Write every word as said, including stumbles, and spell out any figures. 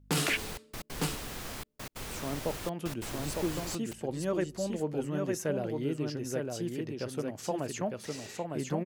importantes de ce dispositif pour mieux répondre aux besoins des salariés, des jeunes actifs et des personnes en formation. Et donc,